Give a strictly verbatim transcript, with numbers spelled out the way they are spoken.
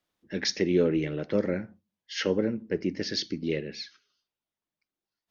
A l'exterior i en la torre s'obren petites espitlleres.